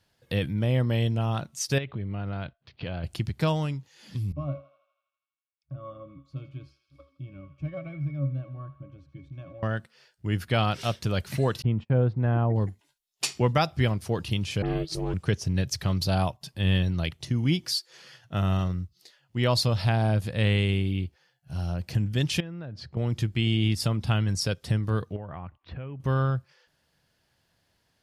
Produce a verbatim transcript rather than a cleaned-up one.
It may or may not stick. We might not uh, keep it going. Mm-hmm. But, um, so just, you know, check out everything on the network, Manchester Goose Network. We've got up to like fourteen shows now. We're we're about to be on fourteen shows when Crits and Nits comes out in like two weeks. Um, we also have a uh, convention that's going to be sometime in September or October.